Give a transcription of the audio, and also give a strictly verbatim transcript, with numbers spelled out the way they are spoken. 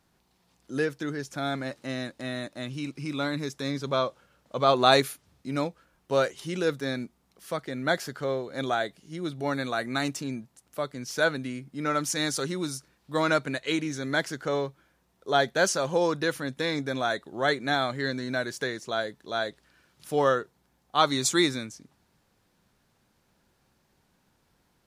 lived through his time and and, and, and he, he learned his things about about life, you know. But he lived in fucking Mexico and like he was born in like nineteen fucking seventy, you know what I'm saying? So he was growing up in the eighties in Mexico. Like that's a whole different thing than like right now here in the United States, like like for obvious reasons.